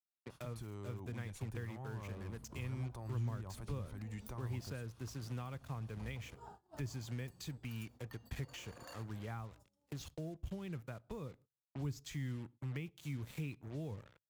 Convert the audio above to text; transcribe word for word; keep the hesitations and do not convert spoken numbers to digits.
Of, of the nineteen thirty version, and it's in Remarque's book, where he says this is not a condemnation. This is meant to be a depiction, a reality. His whole point of that book was to make you hate war,